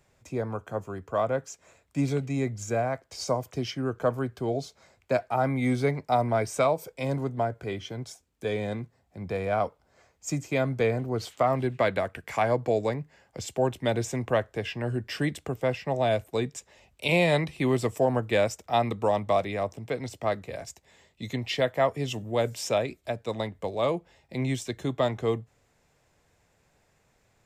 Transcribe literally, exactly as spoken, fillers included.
T M recovery products. These are the exact soft tissue recovery tools that I'm using on myself and with my patients day in and day out. C T M Band was founded by Doctor Kyle Bowling, a sports medicine practitioner who treats professional athletes, and he was a former guest on the Brawn Body Health and Fitness podcast. You can check out his website at the link below and use the coupon code